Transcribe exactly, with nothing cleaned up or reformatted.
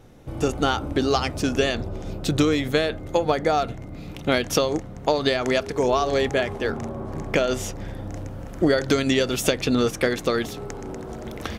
does not belong to them. To do an event, oh my god. Alright, so, oh yeah, we have to go all the way back there. Because we are doing the other section of the Scary Stories.